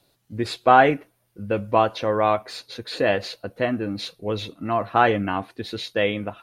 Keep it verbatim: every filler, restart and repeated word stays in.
Despite the Bacharach's success, attendance was not high enough to sustain the